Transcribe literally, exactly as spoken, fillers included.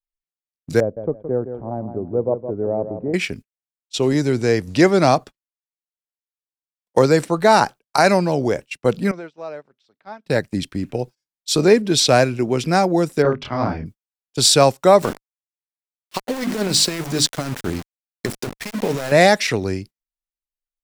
that took their time to live up to their obligation. So either they've given up or they forgot. I don't know which, but you know, there's a lot of efforts to contact these people. So they've decided it was not worth their time to self-govern. How are we going to save this country if the people that actually